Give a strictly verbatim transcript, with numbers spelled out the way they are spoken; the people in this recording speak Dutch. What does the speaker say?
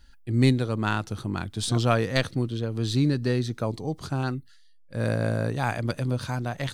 in mindere mate gemaakt. Dus dan ja. zou je echt moeten zeggen, we zien het deze kant op gaan. Uh, ja, en we, en we gaan daar echt